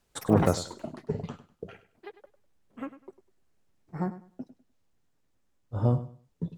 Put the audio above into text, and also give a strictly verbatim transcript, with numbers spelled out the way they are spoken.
¿Cómo Hola. estás? Ajá. Ajá.